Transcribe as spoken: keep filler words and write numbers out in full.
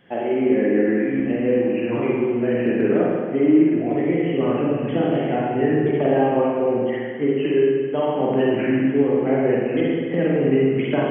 Et euh, il y avait ceux qui prenaient position effectivement, et cetera. Et on a estimé environ huit cent cinquante mille est allé avoir comme étude. Donc, on planifie pour un vingt-huit terminer huit cent